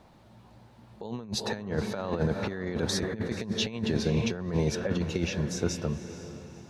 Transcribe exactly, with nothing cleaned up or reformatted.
Ullmann's tenure fell in a period of significant changes in Germany's education system.